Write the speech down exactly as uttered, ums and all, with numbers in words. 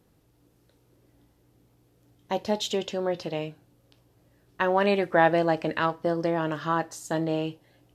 I touched your tumor today. I wanted to grab it like an outfielder on a hot Sunday